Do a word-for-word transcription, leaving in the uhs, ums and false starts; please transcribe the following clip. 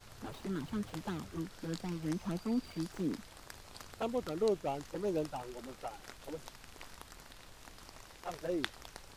老师马上知道如何在人潮中取景。三不准路转，前面人挡我们转，我们这样可以。